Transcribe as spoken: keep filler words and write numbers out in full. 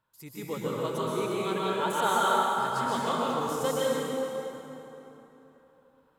स्थिती बदलपाचो एक मार्ग आसा हाची म्हाका खस जाली.